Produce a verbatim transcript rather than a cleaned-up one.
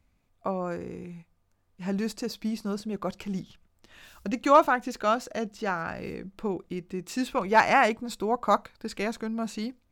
Og øh, jeg har lyst til at spise noget, som jeg godt kan lide. Og det gjorde faktisk også, at jeg øh, på et øh, tidspunkt, jeg er ikke den store kok, det skal jeg skynde mig at sige,